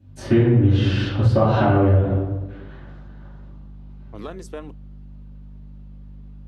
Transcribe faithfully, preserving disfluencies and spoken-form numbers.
سين مش صح أوي يعني. والله بالنسبه لي